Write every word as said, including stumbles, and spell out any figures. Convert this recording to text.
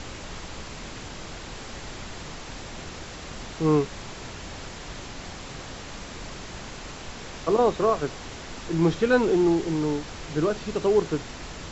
امم خلاص راحت. المشكله انه انه دلوقتي في تطور في